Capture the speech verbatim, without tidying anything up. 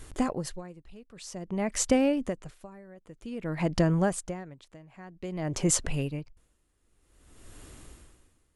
That was why the paper said next day that the fire at the theater had done less damage than had been anticipated.